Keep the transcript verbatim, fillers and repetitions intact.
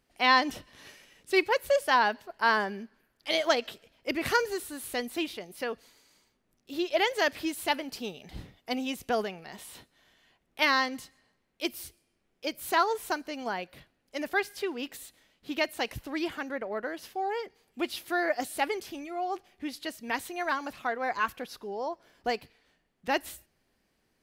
And so he puts this up, um, and it like it becomes this, this sensation. So he, it ends up he's seventeen, and he's building this, and it's it sells something like in the first two weeks he gets like three hundred orders for it, which for a seventeen-year-old who's just messing around with hardware after school, like that's